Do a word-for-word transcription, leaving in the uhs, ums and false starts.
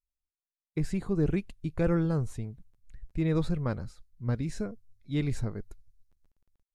Es hijo de Rick y Carol Lansing. Tiene dos hermanas, Marissa y Elizabeth.